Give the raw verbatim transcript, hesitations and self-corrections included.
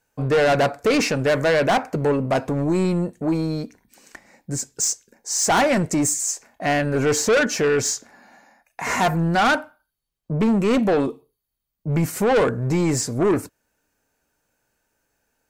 their adaptation. They're very adaptable, but we, we the scientists and researchers have not been able before these wolves